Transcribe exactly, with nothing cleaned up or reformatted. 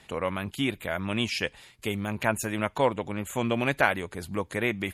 Roman Kirk ammonisce che in mancanza di un accordo con il Fondo monetario che sbloccherebbe i